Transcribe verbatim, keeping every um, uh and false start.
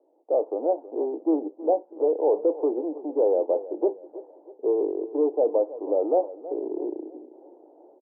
Daha sonra e, geri gittiler ve orada projenin ikinci ayağı başladı. E, bireysel başvurularla e,